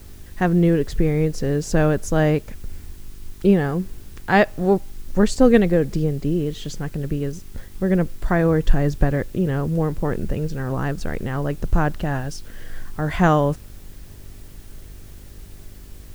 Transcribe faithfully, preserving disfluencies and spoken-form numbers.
have new experiences. So it's like, you know, I well, we're still gonna go to D and D. It's just not gonna be as we're gonna prioritize better, you know, more important things in our lives right now, like the podcast, our health.